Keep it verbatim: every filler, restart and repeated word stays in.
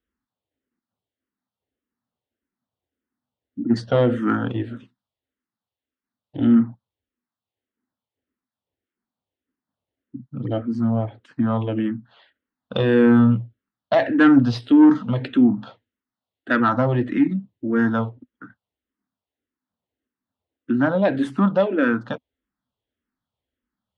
جوستاف ايفل. مم. لحظة واحدة، يلا بينا. آه، أقدم دستور مكتوب تبع دولة إيه؟ ولو لا لا لا، دستور دولة كانت.